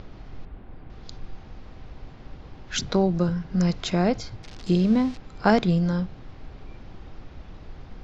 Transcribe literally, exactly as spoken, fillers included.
Чтобы начать, имя Арина.